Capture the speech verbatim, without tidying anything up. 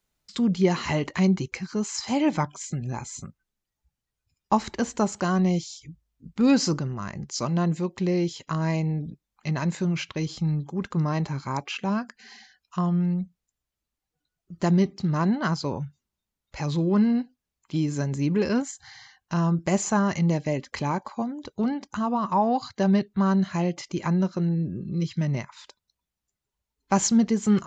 du dir halt ein dickeres Fell wachsen lassen. Oft ist das gar nicht böse gemeint, sondern wirklich ein, in Anführungsstrichen, gut gemeinter Ratschlag, ähm, damit man, also Person, die sensibel ist, äh, besser in der Welt klarkommt und aber auch, damit man halt die anderen nicht mehr nervt. Was mit diesen